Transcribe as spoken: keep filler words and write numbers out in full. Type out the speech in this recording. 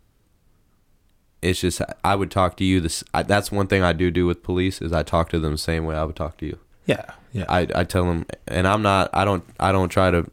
it's just, I would talk to you. This That's one thing I do do with police is I talk to them the same way I would talk to you. Yeah, yeah. I, I tell them, and I'm not, I don't, I don't try to